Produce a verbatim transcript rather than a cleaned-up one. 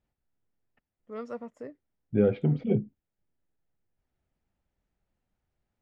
Du nimmst einfach C? Ja, ich nehme C.